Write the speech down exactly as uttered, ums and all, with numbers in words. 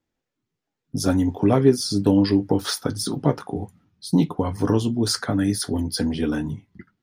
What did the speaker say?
Zanim kulawiec zdążył powstać z upadku, znikła w rozbłyskanej słońcem zieleni.